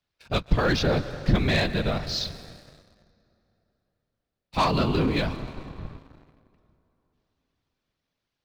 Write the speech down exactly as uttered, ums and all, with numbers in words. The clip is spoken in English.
of Persia commanded us. Hallelujah.